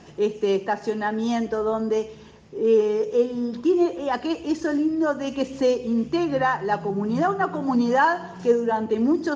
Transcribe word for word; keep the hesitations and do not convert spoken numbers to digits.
este, estacionamiento, donde eh, él tiene eh, eso lindo de que se integra la comunidad, una comunidad que durante muchos